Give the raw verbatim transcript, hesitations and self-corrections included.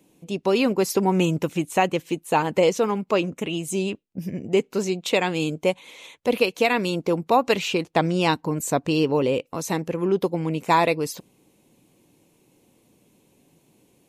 Tipo, io in questo momento, fizzati e fizzate, sono un po' in crisi, detto sinceramente, perché chiaramente un po' per scelta mia consapevole ho sempre voluto comunicare questo